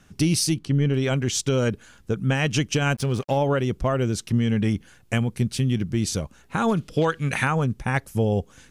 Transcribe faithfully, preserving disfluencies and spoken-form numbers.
D C community understood that Magic Johnson was already a part of this community and will continue to be so. How important, how impactful